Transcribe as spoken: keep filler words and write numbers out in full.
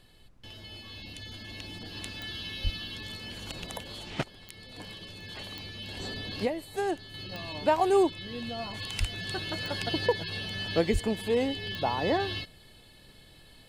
Il y a le feu. Vers nous. Bah, qu'est-ce qu'on fait? Bah rien.